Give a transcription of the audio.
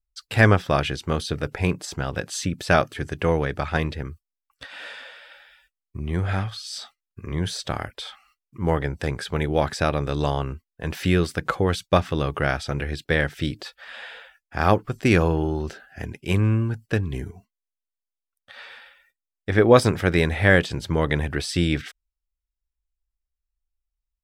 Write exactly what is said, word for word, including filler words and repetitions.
camouflages most of the paint smell that seeps out through the doorway behind him. New house, new start, Morgan thinks when he walks out on the lawn and feels the coarse buffalo grass under his bare feet. Out with the old and in with the new. If it wasn't for the inheritance Morgan had received